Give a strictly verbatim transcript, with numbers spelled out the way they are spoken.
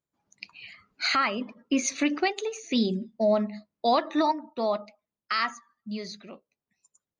Hyde is frequently seen on Ooltewong dot A S P newsgroup.